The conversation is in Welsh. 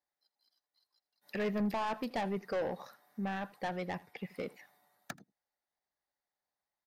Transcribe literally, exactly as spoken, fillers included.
Roedd yn fab i Dafydd Goch, mab Dafydd ap Gruffudd.